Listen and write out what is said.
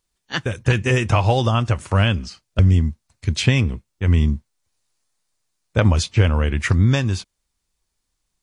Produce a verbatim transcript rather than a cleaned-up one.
to, to, to hold on to friends. I mean, ka-ching. I mean, that must generate a tremendous